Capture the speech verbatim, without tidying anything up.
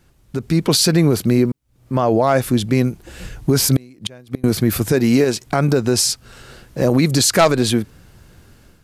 The people sitting with me, my wife who's been with me, Jane's been with me for thirty years under this, and we've discovered as we've